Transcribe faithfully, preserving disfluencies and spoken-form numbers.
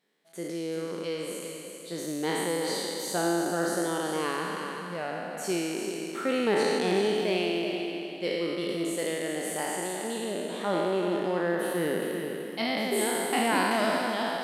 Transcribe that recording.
to do is just message some person on an app yeah. to pretty much anything that would be considered a necessity. Even how you even order food. And it's, yeah.